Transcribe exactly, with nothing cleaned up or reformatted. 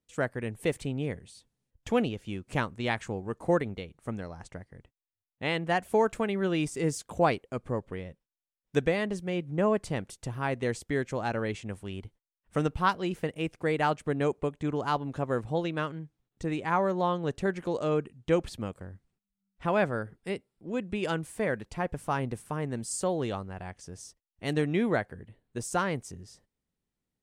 record in fifteen years. twenty if you count the actual recording date from their last record. And that four twenty release is quite appropriate. The band has made no attempt to hide their spiritual adoration of weed. From the pot leaf and eighth grade algebra notebook doodle album cover of Holy Mountain to the hour-long liturgical ode Dope Smoker. However, it would be unfair to typify and define them solely on that axis, and their new record, The Sciences,